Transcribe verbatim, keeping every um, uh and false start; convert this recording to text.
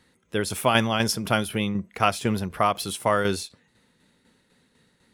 there's a fine line sometimes between costumes and props as far as